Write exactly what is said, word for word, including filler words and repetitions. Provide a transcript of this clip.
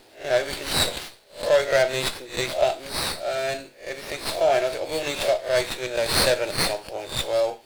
you know, we can program these these buttons and everything's fine. I will need to upgrade to Windows seven at some point as well.